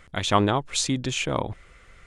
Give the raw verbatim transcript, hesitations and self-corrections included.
I shall now proceed to show